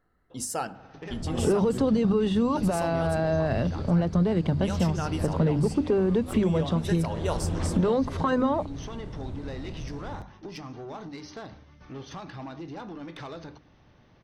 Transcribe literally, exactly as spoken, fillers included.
Le retour des beaux jours, bah, on l'attendait avec impatience, parce qu'on a eu beaucoup de, de pluie au mois de janvier. Donc, vraiment...